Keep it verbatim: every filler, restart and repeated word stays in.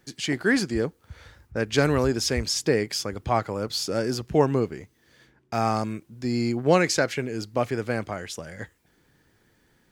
She agrees with you that generally the same stakes, like Apocalypse, uh, is a poor movie. Um, the one exception is Buffy the Vampire Slayer.